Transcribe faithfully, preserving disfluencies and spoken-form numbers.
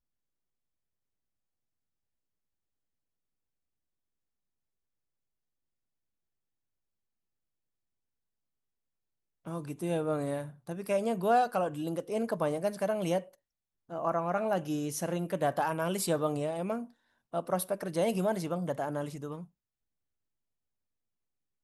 Oh gitu ya bang ya. Tapi kayaknya gue kalau di LinkedIn kebanyakan sekarang lihat eh, orang-orang lagi sering ke data analis ya bang ya. Emang eh, prospek kerjanya gimana sih bang data analis itu bang?